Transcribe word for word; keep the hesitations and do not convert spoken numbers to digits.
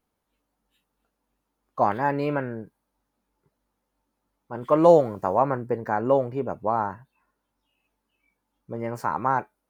ก่อนหน้านี้มันมันก็โล่งแต่ว่ามันเป็นการโล่งที่แบบว่ามันยังสามารถ